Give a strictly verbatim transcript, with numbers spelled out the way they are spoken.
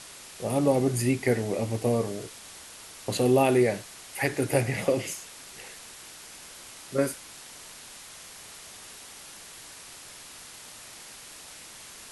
وعنده عربية زيكر وافاتار و... ما شاء الله عليه يعني، في حتة تانية خالص. بس